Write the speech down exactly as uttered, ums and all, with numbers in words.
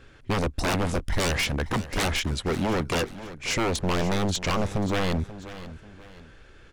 You're the plague of the parish, and a good thrashing is what you will get, sure as my name's Jonathan Wayne.